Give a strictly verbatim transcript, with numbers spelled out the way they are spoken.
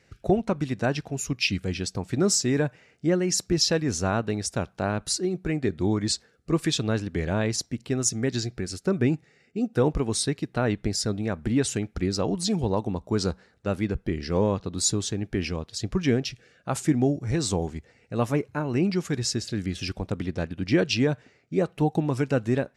contabilidade consultiva e gestão financeira, e ela é especializada em startups, empreendedores, profissionais liberais, pequenas e médias empresas também. Então, para você que está aí pensando em abrir a sua empresa ou desenrolar alguma coisa da vida P J, do seu C N P J, assim por diante, a Firmoo resolve. Ela vai além de oferecer serviços de contabilidade do dia a dia e atua como uma verdadeira